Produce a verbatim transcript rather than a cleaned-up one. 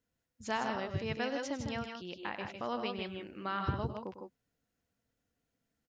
Záliv je velice mělký a i v polovině má hloubku